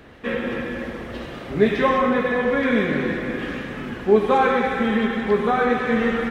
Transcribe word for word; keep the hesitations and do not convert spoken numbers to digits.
Нічого не повинні. Позавісти людські.